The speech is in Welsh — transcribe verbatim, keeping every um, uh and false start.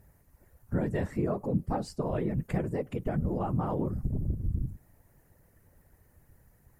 Roeddech chi o gwmpas ddoe yn cerdded gyda nhw am awr.